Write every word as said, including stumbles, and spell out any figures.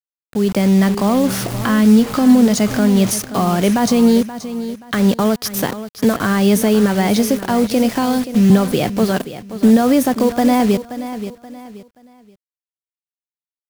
Půjde na golf a nikomu neřekl nic o rybaření ani o loďce. No a je zajímavé, že si v autě nechal nově, pozor, nově zakoupené věci.